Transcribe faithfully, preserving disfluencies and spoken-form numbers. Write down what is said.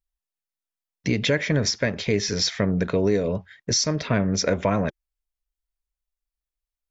The ejection of spent cases from the Galil is sometimes a violent